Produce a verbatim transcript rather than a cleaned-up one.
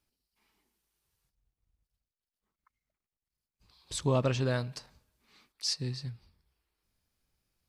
Sua precedente. Sì, sì.